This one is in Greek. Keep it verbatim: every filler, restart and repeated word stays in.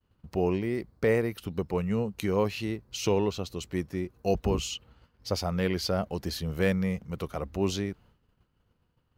πολύ πέριξ του πεπονιού και όχι σόλο σας στο σπίτι, όπως σας ανέλησα ότι συμβαίνει με το καρπούζι.